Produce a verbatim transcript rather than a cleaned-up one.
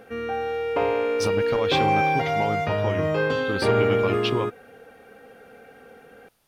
Zamykała się na klucz w małym pokoju, który sobie wywalczyła